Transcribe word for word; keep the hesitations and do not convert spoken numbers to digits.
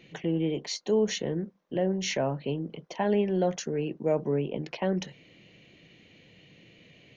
included extortion, loan sharking, Italian lottery robbery and counterfeiting.